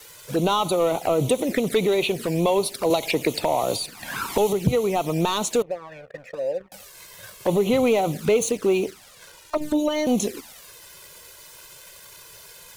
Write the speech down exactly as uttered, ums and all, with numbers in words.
The knobs are a different configuration from most electric guitars. Over here we have a master volume control. Over here we have basically a blend